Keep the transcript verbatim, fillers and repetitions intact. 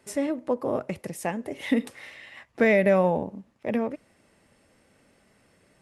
veces es un poco estresante, pero, pero